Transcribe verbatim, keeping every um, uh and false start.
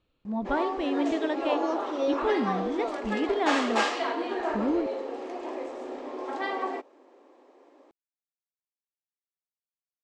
Mobile പേയ്മെന്റുകളൊക്കെ ഇപ്പോൾ നല്ല സ്പീഡിലാണല്ലോ.